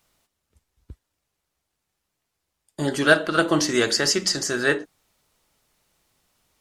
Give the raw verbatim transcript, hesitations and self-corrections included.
El jurat podrà concedir accèssit sense dret